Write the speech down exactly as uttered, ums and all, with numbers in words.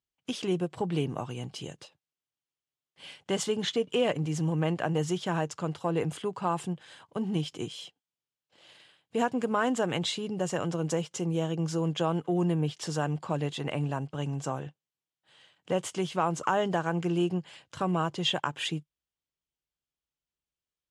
Ich lebe problemorientiert. Deswegen steht er in diesem Moment an der Sicherheitskontrolle im Flughafen und nicht ich. Wir hatten gemeinsam entschieden, dass er unseren sechzehnjährigen Sohn John ohne mich zu seinem College in England bringen soll. Letztlich war uns allen daran gelegen, traumatische Abschiede